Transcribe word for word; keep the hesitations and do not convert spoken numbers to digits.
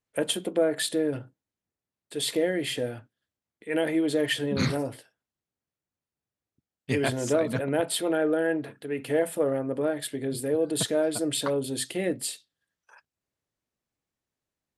That's what the blacks do. It's a scary show. You know, he was actually an adult. He was an Yes, I adult, know. and that's when I learned to be careful around the blacks because they will disguise themselves as kids.